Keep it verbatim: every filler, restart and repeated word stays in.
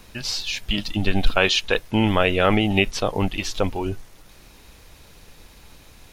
Mills spielt in den drei Städten Miami, Nizza und Istanbul.